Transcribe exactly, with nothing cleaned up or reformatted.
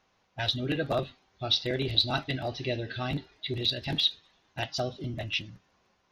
As noted above, posterity has not been altogether kind to his attempts at self-invention.